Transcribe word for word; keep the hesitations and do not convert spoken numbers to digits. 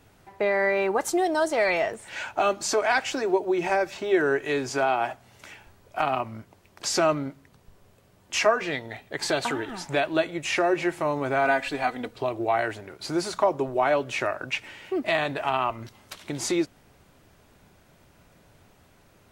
Blackberry. What's new in those areas? Um, so actually what we have here is uh, um, some charging accessories ah. that let you charge your phone without actually having to plug wires into it. So this is called the Wild Charge. Hmm. And um, you can see